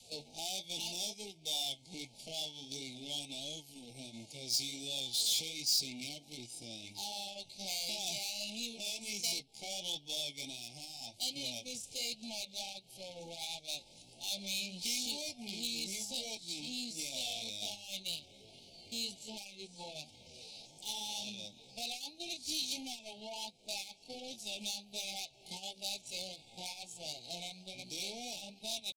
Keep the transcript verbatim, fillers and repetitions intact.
If I have another dog who'd probably run over him because he loves chasing everything. Oh, okay. Yeah, yeah and he would and he's mistake, a puddle dog and a half. And he'd mistake my dog for a rabbit. I mean, he she, wouldn't. He's he such, wouldn't. He's yeah, so yeah. tiny. He's a tiny boy. Um, yeah. But I'm going to teach him how to walk backwards, and I'm going to call that their plaza, and I'm going to do it. I'm going to